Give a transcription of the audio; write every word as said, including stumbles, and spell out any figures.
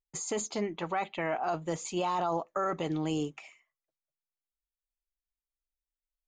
Assistant Director of the Seattle Urban League.